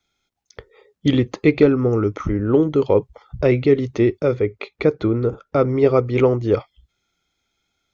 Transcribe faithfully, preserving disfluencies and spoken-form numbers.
Il est également le plus long d'Europe, à égalité avec Katun à Mirabilandia.